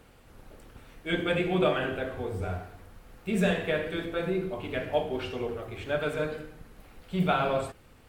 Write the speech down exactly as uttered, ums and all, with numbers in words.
Ők pedig oda mentek hozzá. Tizenkettőt pedig, akiket apostoloknak is nevezett, kiválaszt